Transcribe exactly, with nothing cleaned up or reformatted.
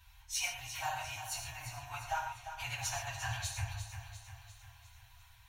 Siempre llega la medida, siempre me dice un cuenta que debe ser verdad.